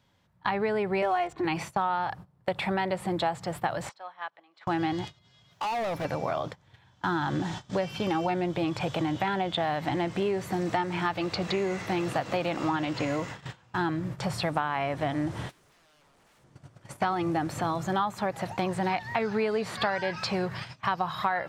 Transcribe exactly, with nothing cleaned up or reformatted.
I really realized and I saw the tremendous injustice that was still happening to women all over the world, um, with, you know, women being taken advantage of and abused and them having to do things that they didn't want to do um, to survive, and selling themselves and all sorts of things. And I, I really started to have a heart